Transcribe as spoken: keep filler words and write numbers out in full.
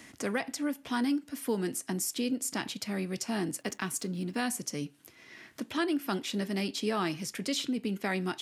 Director of Planning, Performance and Student Statutory Returns at Aston University. The planning function of an H E I has traditionally been very much